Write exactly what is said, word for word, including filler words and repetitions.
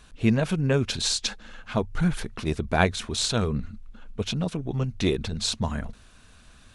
He never noticed how perfectly the bags were sewn, but another woman did and smiled.